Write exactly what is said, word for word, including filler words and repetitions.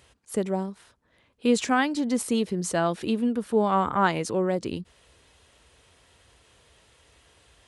said Ralph. "He is trying to deceive himself even before our eyes already."